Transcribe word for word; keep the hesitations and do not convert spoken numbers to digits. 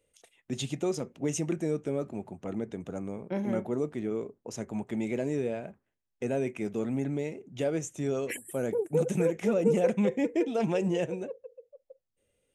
De chiquito, o sea, güey, siempre he tenido tema como con pararme temprano. Y me Ujú. acuerdo que yo, o sea, como que mi gran idea era de que dormirme ya vestido para no tener que bañarme en la mañana.